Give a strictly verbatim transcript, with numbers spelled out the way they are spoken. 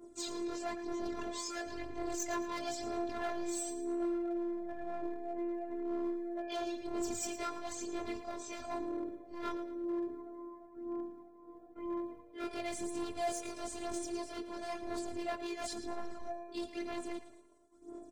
Ele me necessita una señal del consejo. No. Lo que necesita es que todos los signos del poder no se diga vida a su trabajo y que no es